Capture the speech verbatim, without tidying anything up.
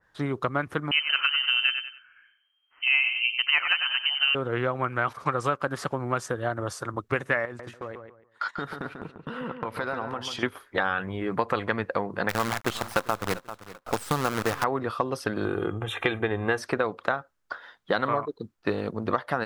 في وكمان فيلم يوما ما وانا صغير كان نفسي اكون ممثل يعني، بس لما كبرت عقلت شويه. هو فعلا عمر الشريف يعني بطل جامد قوي، انا كمان بحب الشخصيه بتاعته كده، خصوصا لما بيحاول يخلص المشاكل بين الناس كده وبتاع. يعني انا مره اه كنت كنت بحكي عن